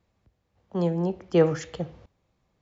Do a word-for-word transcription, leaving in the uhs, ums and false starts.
дневник девушки